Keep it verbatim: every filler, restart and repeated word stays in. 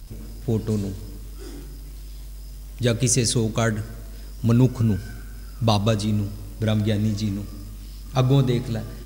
photo नूं जां किसी सो कार्ड मनुख नूं, बाबा जी नूं, ब्रह्म ज्ञानी जी नूं अगों देख लै,